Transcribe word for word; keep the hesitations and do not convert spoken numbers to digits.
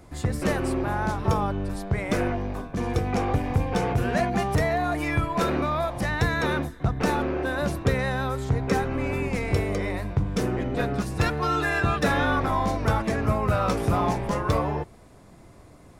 She sets my heart to spin. Let me tell you one more time about the spell she got me in. It's just a simple little down home rock and roll love song for roll.